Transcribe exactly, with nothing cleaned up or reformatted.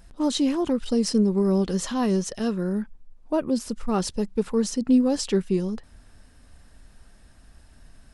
While she held her place in the world as high as ever, what was the prospect before Sydney Westerfield?